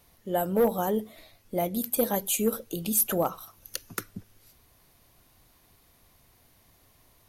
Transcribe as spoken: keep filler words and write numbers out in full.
la morale, la littérature et l'histoire.